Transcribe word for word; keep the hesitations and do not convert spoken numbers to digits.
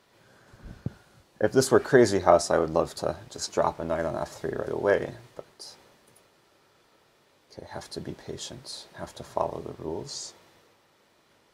If this were Crazy House, I would love to just drop a knight on f three right away, but okay, have to be patient, have to follow the rules.